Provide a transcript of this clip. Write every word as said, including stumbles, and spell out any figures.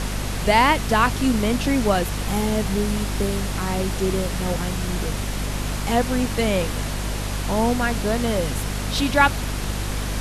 That documentary was everything I didn't know I needed. Everything. Oh my goodness. She dropped